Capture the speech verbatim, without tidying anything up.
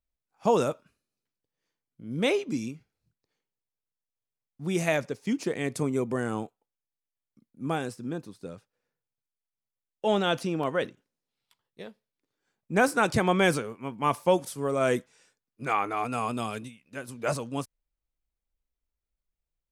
hold up. Maybe we have the future Antonio Brown, minus the mental stuff, on our team already. Yeah. And that's not count my man. My, my folks were like, no, no, no, no. That's that's a once.